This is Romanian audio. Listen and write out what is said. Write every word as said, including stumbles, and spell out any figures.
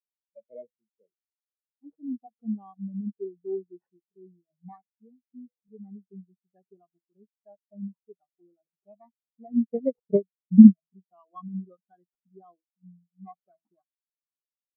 Hai să ne întoarcem la momentul douăzeci și trei martie. Tu, jurnalist de investigație la București, dar te-ai născut acolo la Suceava. Le-ai înțeles, cred, bine frica oamenilor care scriau în noaptea aceea.